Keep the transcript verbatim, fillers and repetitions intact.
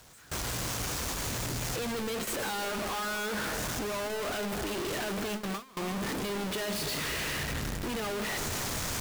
in the midst of our role of, be, of being a mom, and just, you know,